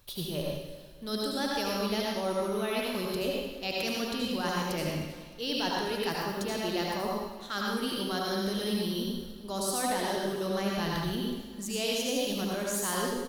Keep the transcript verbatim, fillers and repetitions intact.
কিহে নতুবা তেওঁবিলাক বৰবৰুৱাৰে সৈতে একেমতি হোৱাহেঁতেন এই বাতৰি কাকতীয়াবিলাকক সাঙুৰি উমানন্দলৈ নি গছৰ ডালত ওলমাই বান্ধি জীয়াই জীয়াই সিহঁতৰ ছাল